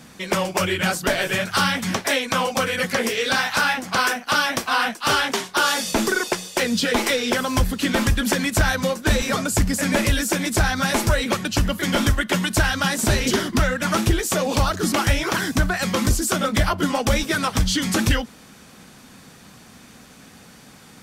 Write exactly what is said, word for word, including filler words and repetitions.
Ain't nobody that's better than I. Ain't nobody that can hit it like I, I, I, I, I, I. N J A, and I'm not for killing rhythms any time of day. I'm the sickest and the illest anytime I spray. Got the trigger finger lyric every time I say murder. I kill it so hard cause my aim never ever misses, so don't get up in my way. And I shoot to kill.